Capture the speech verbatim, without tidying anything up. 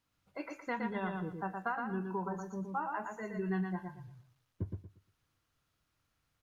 extérieure des façades ne correspond pas à celle de l'intérieur.